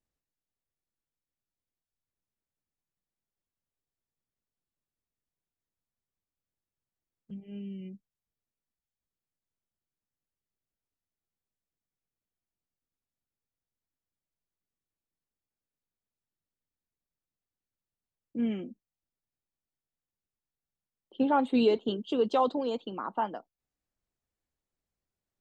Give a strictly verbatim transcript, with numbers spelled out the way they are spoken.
嗯，嗯，听上去也挺，这个交通也挺麻烦的。